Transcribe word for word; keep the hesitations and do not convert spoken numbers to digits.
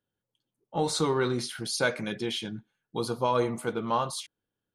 Also released for second edition was a volume for the Monsters.